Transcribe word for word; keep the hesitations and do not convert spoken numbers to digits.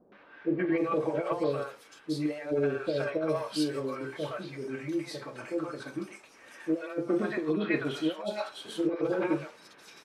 Et puis notre conférence, c'était cinq ans sur le principe de l'Église, cinquante ans de la catholique. La catholique est aujourd'hui de ce soir, sur le